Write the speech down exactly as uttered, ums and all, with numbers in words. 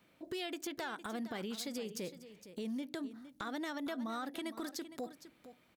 കുപ്പിയടിച്ചിട്ടാ അവൻ പരീക്ഷ ജയിച്ച്. എന്നിട്ടും അവൻ അവന്റെ മാർക്കിനെ കുറിച്ച്